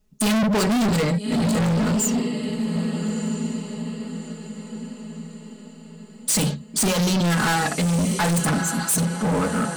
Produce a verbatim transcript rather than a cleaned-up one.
Tiempo libre. Sí, sí, en línea a, en, a distancia, sí, por,